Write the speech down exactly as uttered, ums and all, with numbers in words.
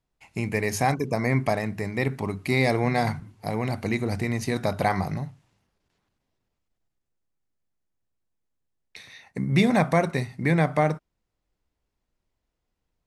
Interesante también para entender por qué algunas, algunas películas tienen cierta trama, ¿no? Vi una parte, vi una parte,